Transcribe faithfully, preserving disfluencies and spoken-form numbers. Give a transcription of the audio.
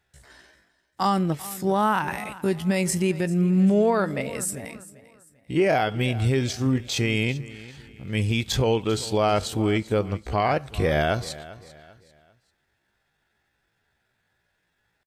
on the fly, which makes it even more amazing. Yeah, I mean, his routine, I mean, he told us last week on the podcast